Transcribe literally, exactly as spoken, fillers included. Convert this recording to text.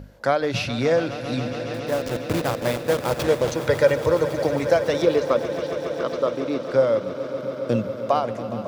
cale și el inițiază prin amendă acele măsuri pe care împreună cu comunitatea el le stabilește. Am stabilit că în parc, în